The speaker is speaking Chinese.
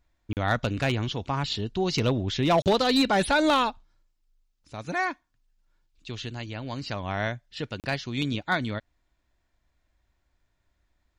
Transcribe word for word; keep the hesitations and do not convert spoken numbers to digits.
女儿本该阳寿八十，多写了五十，要活到一百三了。啥子呢？就是那阎王小儿是本该属于你二女儿。